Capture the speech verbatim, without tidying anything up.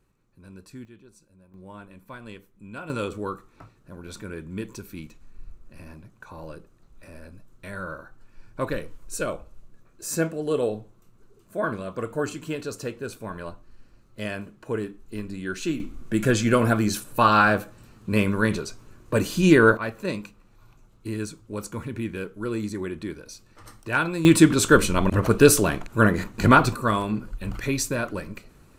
and then the two digits, and then one. And finally, if none of those work, then we're just going to admit defeat and call it an error. Okay, so simple little formula, but of course you can't just take this formula and put it into your sheet because you don't have these five named ranges. But here, I think, is what's going to be the really easy way to do this. Down in the YouTube description, I'm going to put this link. We're going to come out to Chrome and paste that link.